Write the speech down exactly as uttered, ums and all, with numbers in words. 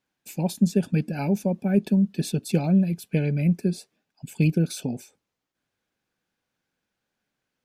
befassen sich mit der Aufarbeitung des sozialen Experimentes am Friedrichshof.